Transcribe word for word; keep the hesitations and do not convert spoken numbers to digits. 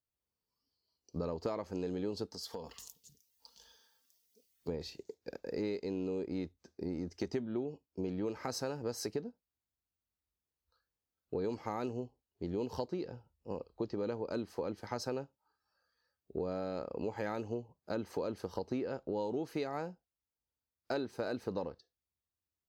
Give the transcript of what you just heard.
ده لو تعرف ان المليون ست صفار. ماشي، ايه انه يت... يتكتب له مليون حسنة بس كده، ويمحى عنه مليون خطيئة. كتب له ألف وألف حسنة ومحي عنه ألف وألف خطيئة ورفع ألف ألف درجة.